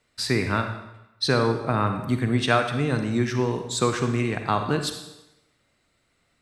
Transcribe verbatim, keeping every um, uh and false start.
See, huh? So um, you can reach out to me on the usual social media outlets.